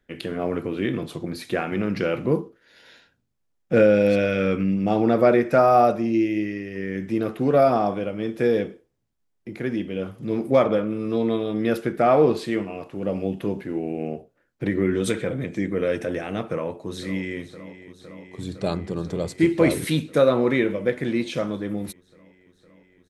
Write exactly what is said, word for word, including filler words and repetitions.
chiamiamole così, non so come si chiamino in gergo, eh, ma una varietà di, di natura veramente incredibile. Non- guarda, non, non mi aspettavo, sì, una natura molto più rigogliosa chiaramente di quella italiana, però così, Così tanto non te sì, poi l'aspettavi. fitta da morire. Vabbè che lì c'hanno dei monstri